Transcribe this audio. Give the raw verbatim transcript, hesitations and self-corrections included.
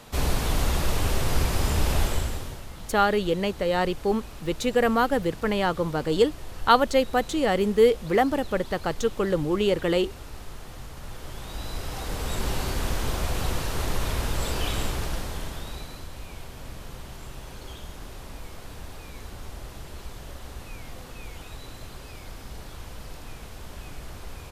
சாறு எண்ணெய் தயாரிப்பும் வெற்றிகரமாக விற்பனையாகும் வகையில் அவற்றைப் பற்றி அறிந்து விளம்பரப்படுத்த கற்றுக்கொள்ளும் ஊழியர்களை